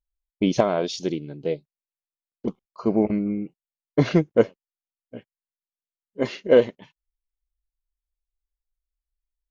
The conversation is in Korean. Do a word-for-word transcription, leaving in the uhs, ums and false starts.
그 이상한 아저씨들이 있는데 그- 그분